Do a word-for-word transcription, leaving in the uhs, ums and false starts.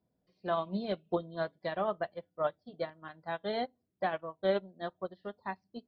اسلامی بنیادگرا و افراطی در منطقه در واقع خودش رو تثبیت